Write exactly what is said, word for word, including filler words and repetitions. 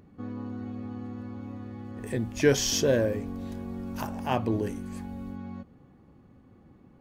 and just say, I, I believe.